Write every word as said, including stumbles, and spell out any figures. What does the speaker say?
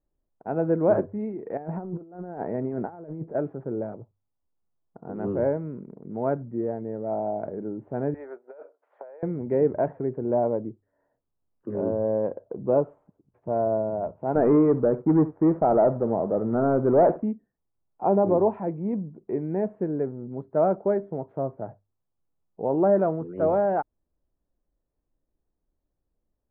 انا مم. دلوقتي يعني الحمد لله انا يعني من اعلى مئة الف في اللعبة. انا مم. فاهم مودي يعني بقى السنة دي بالذات، فاهم جايب اخري في اللعبة دي. مم. أه بس ف... فانا ايه بجيب السيف على قد ما اقدر، ان انا دلوقتي انا مم. بروح اجيب الناس اللي مستواها كويس وماتشها سهل. والله لو جميل. مستواه